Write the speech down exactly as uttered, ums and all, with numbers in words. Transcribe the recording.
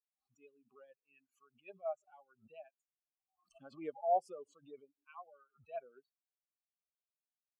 daily bread, and forgive us our debt, as we have also forgiven our debtors.